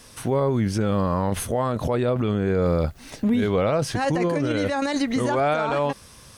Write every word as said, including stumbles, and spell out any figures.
fois où il faisait un, un froid incroyable, mais, euh, oui. mais voilà, c'est ah, cool. Ah, t'as connu mais... l'hivernal du Blizzard. Ouais, alors...